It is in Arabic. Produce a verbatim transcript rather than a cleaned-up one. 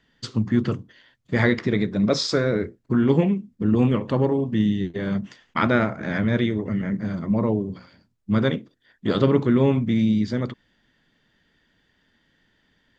كمبيوتر، في حاجات كتيرة جدا. بس آه، كلهم كلهم يعتبروا بي آه، ما عدا عماري وعمارة ومدني، يعتبروا كلهم بي زي ما